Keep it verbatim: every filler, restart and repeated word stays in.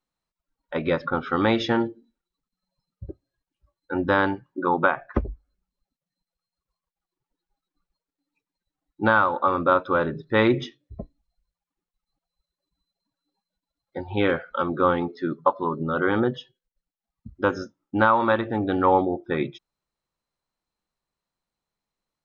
I get confirmation and then go back. Now I'm about to edit the page, and here I'm going to upload another image. That's now I'm editing the normal page.